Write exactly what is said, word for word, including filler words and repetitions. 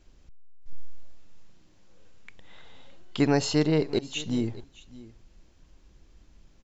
киносерия эйч ди